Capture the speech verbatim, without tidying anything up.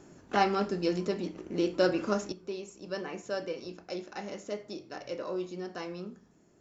timer to be a little bit later because it tastes even nicer than if if I had set it like at the original timing